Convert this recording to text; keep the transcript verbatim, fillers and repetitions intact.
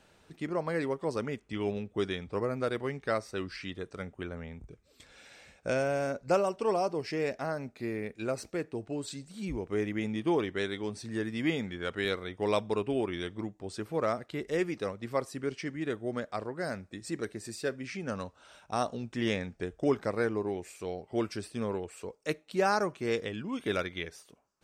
perché però magari qualcosa metti comunque dentro per andare poi in cassa e uscire tranquillamente. Eh, dall'altro lato c'è anche l'aspetto positivo per i venditori, per i consiglieri di vendita, per i collaboratori del gruppo Sephora, che evitano di farsi percepire come arroganti. Sì, perché se si avvicinano a un cliente col carrello rosso, col cestino rosso, è chiaro che è lui che l'ha richiesto.